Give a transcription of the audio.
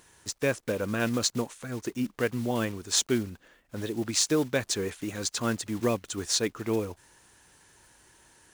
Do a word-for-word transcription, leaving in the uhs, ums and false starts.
his deathbed a man must not fail to eat bread and wine with a spoon, and that it will be still better if he has time to be rubbed with sacred oil.